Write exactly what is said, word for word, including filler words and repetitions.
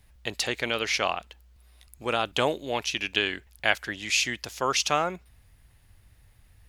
and take another shot. What I don't want you to do after you shoot the first time